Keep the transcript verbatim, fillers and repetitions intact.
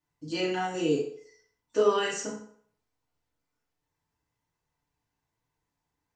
llena de todo eso.